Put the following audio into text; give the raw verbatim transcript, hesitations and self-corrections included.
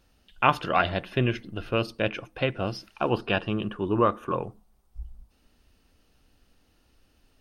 After I had finished the first batch of papers, I was getting into the workflow.